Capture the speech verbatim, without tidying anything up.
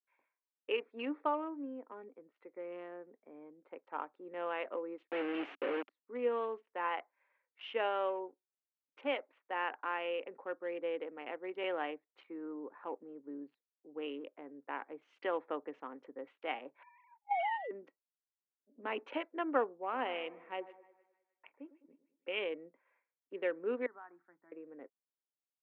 If you follow me on Instagram and TikTok, you know I always release those reels that show tips that I incorporated in my everyday life to help me lose weight and that I still focus on to this day. And my tip number one has, I think, been either move your body for thirty minutes